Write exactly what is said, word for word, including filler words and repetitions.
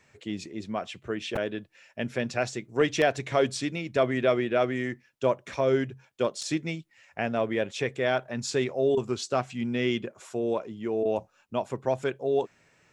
is, is much appreciated and fantastic. Reach out to Code Sydney, w w w dot code dot sydney, and they'll be able to check out and see all of the stuff you need for your not-for-profit or